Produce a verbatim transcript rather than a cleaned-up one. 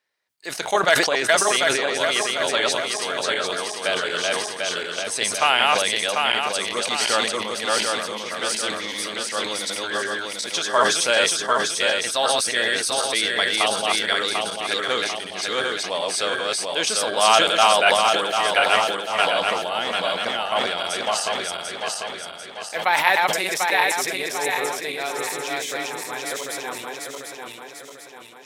If the quarterback plays the same as better than at the same time, like like rookie starting, rookie starting, struggling, it's just hard to say. It's hard to say. It's also scary. It's also fade by Tom Lafley, the coach, do it as well. So there's just a lot of lot of If I had to take the stats,